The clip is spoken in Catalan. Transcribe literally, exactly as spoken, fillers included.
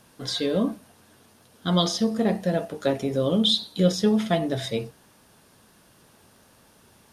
amb el seu caràcter apocat i dolç i el seu afany de fer.